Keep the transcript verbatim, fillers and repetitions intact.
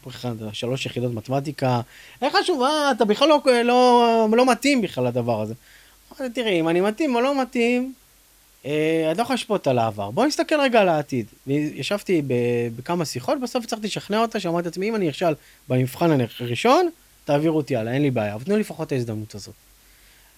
שלוש יחידות מתמטיקה, איך חשוב, אה, אתה בכלל לא, לא, לא מתאים בכלל לדבר הזה. תראי, אם אני מתאים או לא מתאים, אה, אני לא יכול לשפוט על העבר. בואו נסתכל רגע על העתיד. וישבתי בכמה שיחות, בסוף הצלחתי לשכנע אותה, שאמרתי לעצמי, אם אני אכשל במבחן הראשון, תעבירו אותי הלאה, אין לי בעיה, אבל תנו לפחות ההזדמנות הזאת.